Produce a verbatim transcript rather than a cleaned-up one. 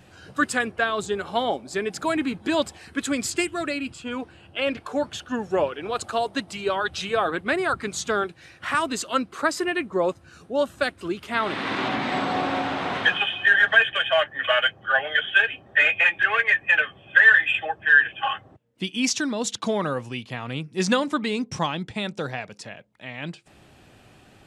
for ten thousand homes, and it's going to be built between State Road eighty-two and Corkscrew Road in what's called the D R G R. But many are concerned how this unprecedented growth will affect Lee County. It's just, you're basically talking about it growing a city and, and doing it in a very short period of time. The easternmost corner of Lee County is known for being prime panther habitat, and